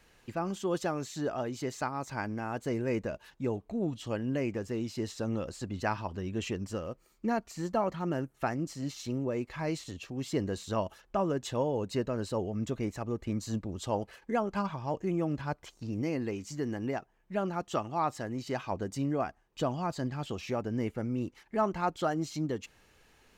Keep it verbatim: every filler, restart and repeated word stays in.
比方说像是呃一些沙蚕啊这一类的有固醇类的这一些生饵是比较好的一个选择。那直到它们繁殖行为开始出现的时候，到了求偶阶段的时候，我们就可以差不多停止补充，让它好好运用它体内累积的能量，让它转化成一些好的精卵，转化成它所需要的内分泌，让它专心的